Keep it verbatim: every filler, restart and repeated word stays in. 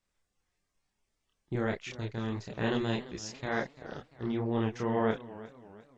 you're actually going to animate this character and you want to draw it